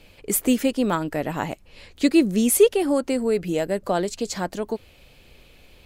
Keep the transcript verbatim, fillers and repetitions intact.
इस्तीफे की मांग कर रहा है, क्योंकि वीसी के होते हुए भी अगर कॉलेज के छात्रों को